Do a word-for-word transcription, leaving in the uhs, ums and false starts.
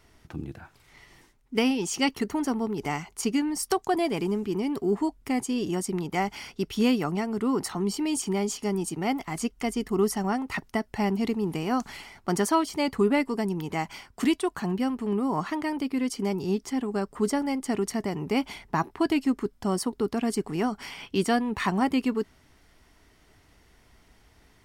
듭니다. 네, 이 시각 교통정보입니다. 지금 수도권에 내리는 비는 오후까지 이어집니다. 이 비의 영향으로 점심이 지난 시간이지만 아직까지 도로 상황 답답한 흐름인데요. 먼저 서울 시내 돌발 구간입니다. 구리 쪽 강변북로 한강대교를 지난 일 차로가 고장난 차로 차단돼 마포대교부터 속도 떨어지고요. 이전 방화대교부터